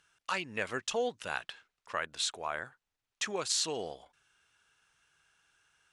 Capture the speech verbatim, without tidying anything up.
"I never told that," cried the squire, "to a soul."